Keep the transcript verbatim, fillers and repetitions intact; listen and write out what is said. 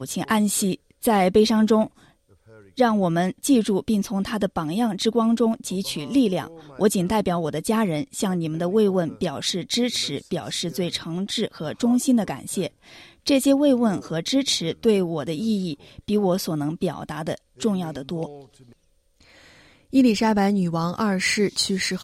母亲安息，在悲伤中让我们记住并从他的榜样之光中汲取力量。我仅代表我的家人向你们的慰问表示支持，表示最诚挚和衷心的感谢。这些慰问和支持对我的意义比我所能表达的重要得多。伊丽莎白女王二世去世后